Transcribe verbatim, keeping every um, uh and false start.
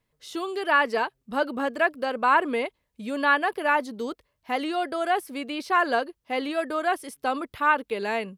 शुंग राजा भगभद्रक दरबारमे यूनानक राजदूत हेलिओडोरस विदिशा लग हेलिओडोरस स्तम्भ ठाढ़ कयलनि।